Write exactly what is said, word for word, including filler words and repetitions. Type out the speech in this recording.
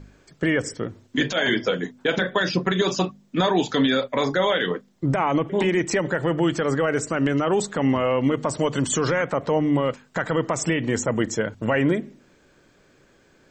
Приветствую. Витаю, Виталий. Я так понимаю, что придется на русском разговаривать. Да, но ну, перед тем, как вы будете разговаривать с нами на русском, мы посмотрим сюжет о том, каковы последние события войны.